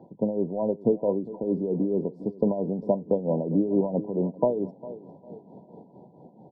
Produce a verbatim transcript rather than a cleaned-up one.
we can always want to take all these crazy ideas of systemizing something or an idea we want to put in place,